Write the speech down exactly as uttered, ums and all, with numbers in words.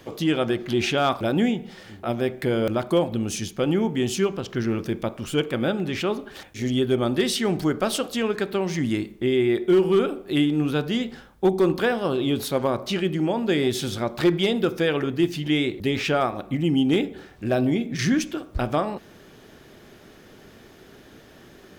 Sortir avec les chars la nuit, avec euh, l'accord de M. Spagnou, bien sûr, parce que je ne le fais pas tout seul quand même, des choses. Je lui ai demandé si on ne pouvait pas sortir le quatorze juillet. Et heureux, et il nous a dit, au contraire, ça va tirer du monde et ce sera très bien de faire le défilé des chars illuminés la nuit, juste avant